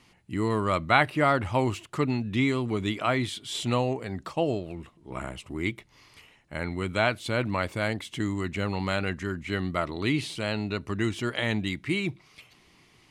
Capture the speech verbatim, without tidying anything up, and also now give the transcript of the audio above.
Your uh, backyard host couldn't deal with the ice, snow, and cold last week. And with that said, my thanks to uh, General Manager Jim Battalise and uh, producer Andy P.